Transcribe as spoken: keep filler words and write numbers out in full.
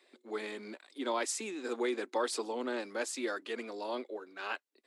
when, you know, I see the way that Barcelona and Messi are getting along or not,